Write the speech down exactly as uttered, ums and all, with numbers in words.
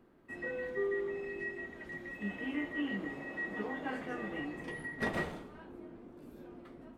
이씨엘씨動車正面